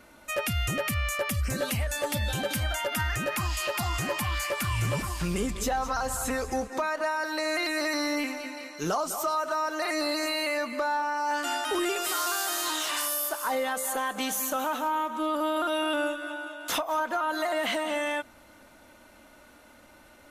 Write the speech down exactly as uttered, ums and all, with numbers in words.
नीचवा से ऊपर ले लसरले बा साया शादी सब फरले है।